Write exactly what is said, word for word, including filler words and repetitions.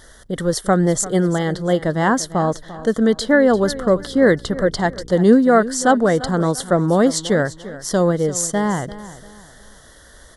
It was from this inland lake of asphalt that the material was procured to protect the New York subway tunnels from moisture, so it is said.